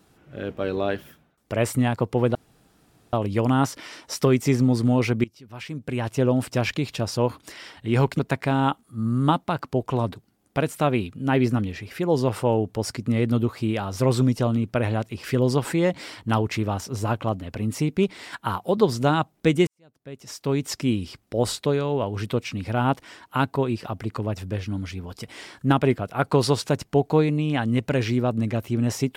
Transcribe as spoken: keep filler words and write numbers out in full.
by life. Presne ako povedal Jonas, stoicizmus môže byť vašim priateľom v ťažkých časoch. Jeho kniha taká mapa k pokladu. Predstaví najvýznamnejších filozofov, poskytne jednoduchý a zrozumiteľný prehľad ich filozofie, naučí vás základné princípy a odovzdá päťdesiatpäť stoických postojov a užitočných rád, ako ich aplikovať v bežnom živote. Napríklad, ako zostať pokojný a neprežívať negatívne situácie.